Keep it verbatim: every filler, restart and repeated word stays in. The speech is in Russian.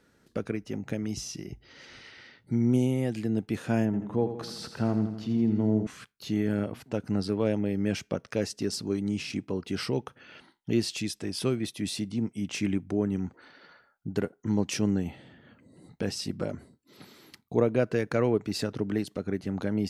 покрытием комиссии. Медленно пихаем кокс камтину в, те, в так называемые межподкасте свой нищий полтишок и с чистой совестью сидим и чилибоним др... молчуны. Спасибо. Курагатая корова пятьдесят рублей с покрытием комиссии.